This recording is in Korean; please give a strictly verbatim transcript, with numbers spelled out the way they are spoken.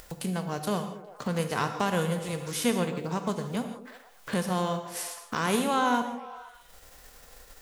웃긴다고 하죠. 그런데 이제 아빠를 은연중에 무시해버리기도 하거든요. 그래서 아이와